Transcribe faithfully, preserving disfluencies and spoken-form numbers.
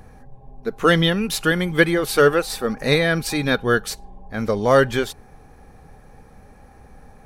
the premium streaming video service from A M C Networks and the largest